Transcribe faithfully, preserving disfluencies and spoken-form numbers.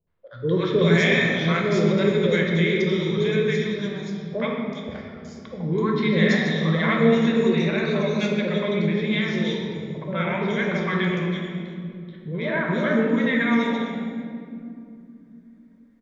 दोस्त तो है, साथ में उधर भी तो बैठते हैं, तो मुझे देखो तब वो चीज है। और यहाँ पे उन लोगों को देख रहा है तो अपने अपने कपड़ों में बिजी हैं, वो अपना आराम से बैठ सपाटे में। मेरा मैं मूवी देख रहा हूँ